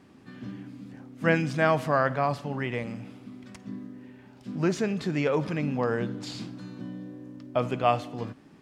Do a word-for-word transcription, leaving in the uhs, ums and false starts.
Friends, now for our gospel reading. Listen to the opening words of the Gospel of